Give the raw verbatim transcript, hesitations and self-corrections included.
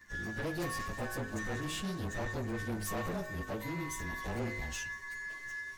Мы пройдемся по подземному помещению, потом вернемся обратно и поднимемся на второй этаж.